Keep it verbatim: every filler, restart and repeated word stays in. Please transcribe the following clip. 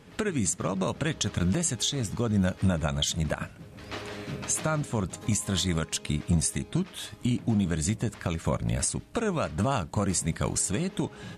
prvi isprobao pre četrdeset šest godina na današnji dan. Stanford istraživački institut i Univerzitet Kalifornija su prva dva korisnika u svetu